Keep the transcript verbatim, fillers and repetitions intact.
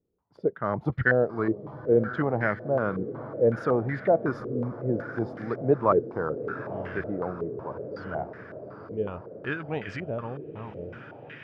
sitcoms apparently in Two and a Half Men, and so he's got this his this midlife character that he only plays now. Yeah, is, wait, is he that old? No.